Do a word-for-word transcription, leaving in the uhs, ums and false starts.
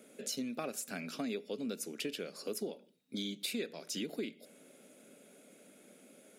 亲巴勒斯坦抗议活动的组织者合作，以确保集会